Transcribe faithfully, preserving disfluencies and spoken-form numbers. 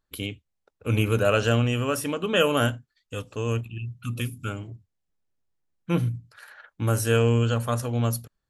Que o nível dela já é um nível acima do meu, né? Eu tô aqui, tô tentando. Mas eu já faço algumas.